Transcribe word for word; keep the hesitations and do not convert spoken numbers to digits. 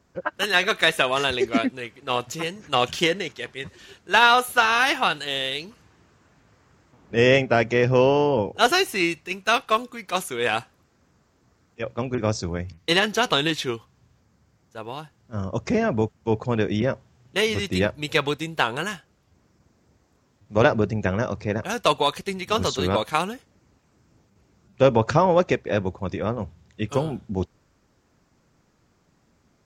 等陣個介紹完啦，另外你攞錢攞錢嚟夾邊，老細歡迎，歡迎大家好。老細是頂到講幾個數啊？有講幾個數誒？一兩隻對你處，咋冇？嗯 ，OK 啊，冇冇看到伊啊。你啲物件冇叮當啊啦？冇啦，冇叮當啦 ，OK 啦。啊，到過頂住講到對過口咧？對過口我夾誒冇看到啊咯，伊講冇。